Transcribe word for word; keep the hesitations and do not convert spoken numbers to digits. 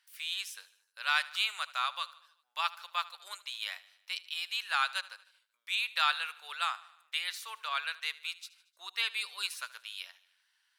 Fees राज्यें मताबक बक्ख-बक्ख होंदी ऐ ते एह्दी लागत बीह् डालर कोला डेढ़ सौ डालर दे बिच्च कुतै बी होई सकदी ऐ।